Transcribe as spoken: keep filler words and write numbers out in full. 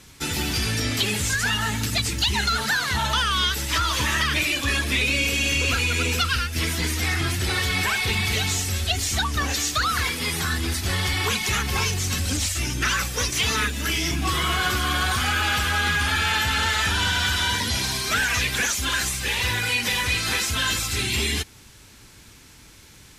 It's time to give them a hug. How happy we'll be. Christmas carols play. Happy gifts. It's so much fun. It's on its way. We can't wait to sing out with everyone. Merry Christmas. Merry, Merry Christmas to you.